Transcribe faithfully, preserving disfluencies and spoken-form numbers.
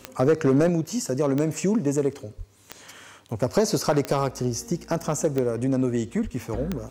avec le même outil, c'est-à-dire le même fuel des électrons. Donc après, ce sera les caractéristiques intrinsèques de la, du nanovéhicule qui feront bah,